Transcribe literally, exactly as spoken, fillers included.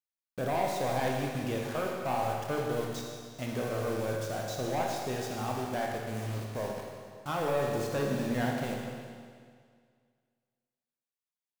but also how you can get her product, her books, and go to her website. So watch this, and I'll be back at the end of the program. I love the statement in here. I can't